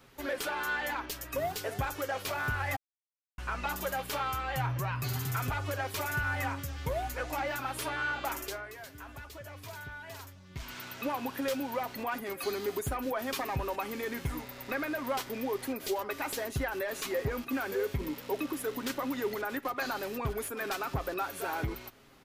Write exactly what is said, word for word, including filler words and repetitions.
Messiah, it's back with a fire. I'm back with a fire. I'm back with a fire. The choir masaba. I'm back with a fire. One more claim rap one him for me with some more him and I'm on my hand. Na me rap mu otum for me ka sense ya na ehie empuna na epunu okuku seku nipa hu ye hu na nipa be na ne ho ehusene na nakwa be na zalu